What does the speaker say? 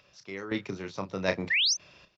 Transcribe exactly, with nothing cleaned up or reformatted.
scary because there's something that can